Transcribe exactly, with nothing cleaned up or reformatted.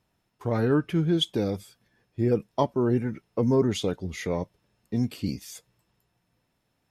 Prior to his death he had operated a motorcycle shop in Keith.